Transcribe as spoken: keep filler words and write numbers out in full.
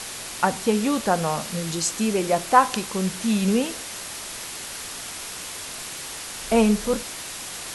ti aiutano nel gestire gli attacchi continui, è importante